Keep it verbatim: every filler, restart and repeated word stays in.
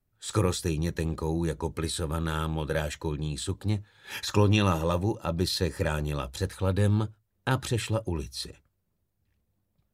skoro stejně tenkou jako plisovaná modrá školní sukně, sklonila hlavu, aby se chránila před chladem a přešla ulici.